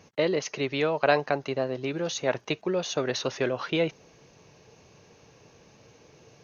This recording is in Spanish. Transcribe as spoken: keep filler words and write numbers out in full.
Él escribió gran cantidad de libros y artículos sobre sociología y